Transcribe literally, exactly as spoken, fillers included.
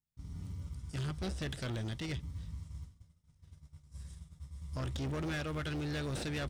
यहाँ पर सेट कर लेना, ठीक है। और कीबोर्ड में एरो बटन मिल जाएगा, उससे भी आप